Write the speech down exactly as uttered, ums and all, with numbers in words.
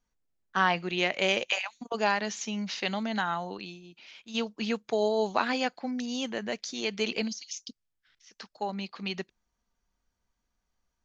Ai, guria, é é um lugar, assim, fenomenal e e o e o povo, ai, a comida daqui é deli eu não sei se tu se tu come comida